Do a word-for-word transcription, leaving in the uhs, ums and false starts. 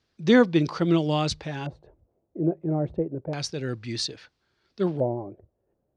There have been criminal laws passed in, in our state in the past that are abusive. They're wrong.